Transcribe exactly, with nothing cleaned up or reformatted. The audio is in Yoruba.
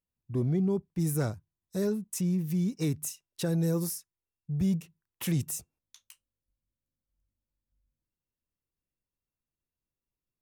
Domino Pizza L T V eight Channels Big Treat.